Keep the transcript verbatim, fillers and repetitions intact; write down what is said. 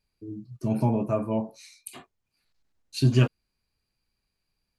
d'entendre ta voix. Je veux dire,